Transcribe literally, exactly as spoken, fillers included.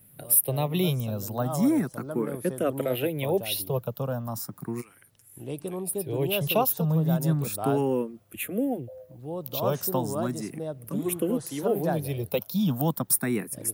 Становление злодея такое — это отражение общества, которое нас окружает. Очень часто мы видим, что почему человек стал злодеем? Потому что вот его вынудили такие вот обстоятельства.